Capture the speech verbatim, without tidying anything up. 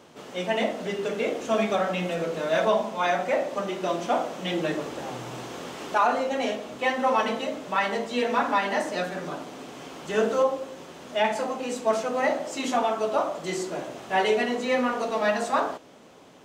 এখানে বৃত্তটি সমীকরণ নির্ণয় করতে হবে এবং y অক্ষের খণ্ডিত অংশ নির্ণয় করতে হবে। তাহলে এখানে কেন্দ্র মানে কি মাইনাস জি এর মান মাইনাস এফ এর মান, যেহেতু x অক্ষকে স্পর্শ করে c সমান কত জি স্কয়ার, তাহলে এখানে জি এর মান কত মাইনাস ওয়ান,